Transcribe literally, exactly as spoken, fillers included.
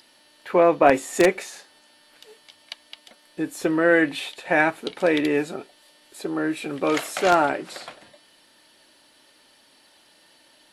twelve by six. It's submerged, half the plate is submerged on both sides.